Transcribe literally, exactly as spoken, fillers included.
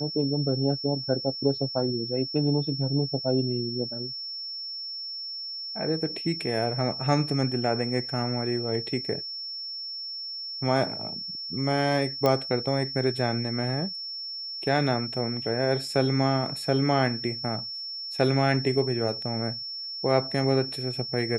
हाँ, तो एकदम बढ़िया से यार घर का पूरा सफाई हो जाए। इतने दिनों से घर में सफाई नहीं हुई है भाई। अरे तो ठीक है यार, हम हम तुम्हें दिला देंगे काम वाली भाई, ठीक है। मैं मैं एक बात करता हूँ, एक मेरे जानने में है। क्या नाम था उनका यार, सलमा, सलमा आंटी, हाँ। सलमा आंटी को भिजवाता हूँ मैं। वो आपके यहाँ बहुत अच्छे से सफाई